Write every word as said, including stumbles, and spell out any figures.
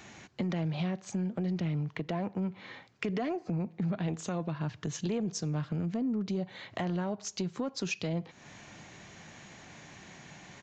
in deinem Herzen und in deinen Gedanken Gedanken über ein zauberhaftes Leben zu machen. Und wenn du dir erlaubst, dir vorzustellen,